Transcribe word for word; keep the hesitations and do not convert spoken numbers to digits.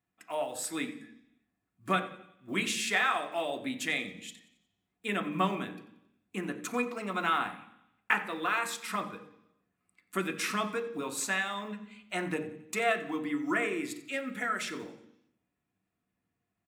all sleep, but we shall all be changed in a moment, in the twinkling of an eye, at the last trumpet. For the trumpet will sound, and the dead will be raised imperishable,